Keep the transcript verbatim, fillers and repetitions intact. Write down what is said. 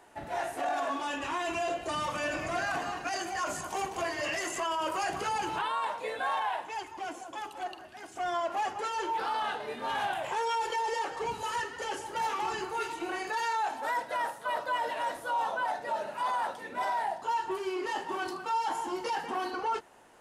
من عن الطريقة فلتسقط العصابة الحاكمة فلتسقط العصابة الحاكمة. حان لكم أن تسمعوا المجرمة فتسقط العصابة الحاكمة. قبيلة فاسدة